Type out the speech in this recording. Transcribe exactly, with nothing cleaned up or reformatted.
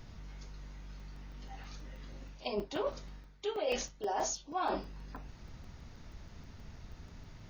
into two x plus one.